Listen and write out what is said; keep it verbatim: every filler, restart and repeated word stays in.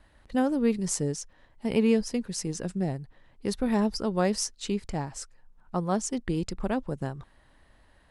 To know the weaknesses and idiosyncrasies of men is perhaps a wife's chief task, unless it be to put up with them.